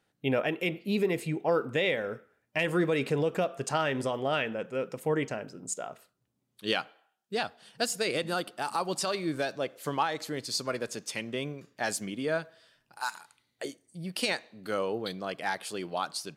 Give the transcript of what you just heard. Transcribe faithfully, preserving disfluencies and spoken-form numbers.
You know, and, and even if you aren't there, everybody can look up the times online, that the, the forty times and stuff. Yeah. Yeah, that's the thing. And like, I will tell you that, like, from my experience as somebody that's attending as media, uh, you can't go and like actually watch the